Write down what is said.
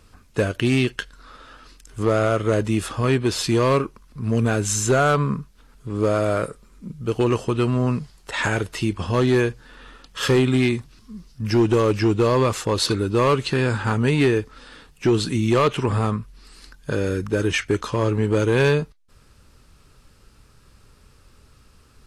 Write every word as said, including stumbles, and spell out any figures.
دقیق و ردیف‌های بسیار منظم و به قول خودمون ترتیب‌های خیلی جدا جدا و فاصله دار که همه جزئیات رو هم درش به کار میبره.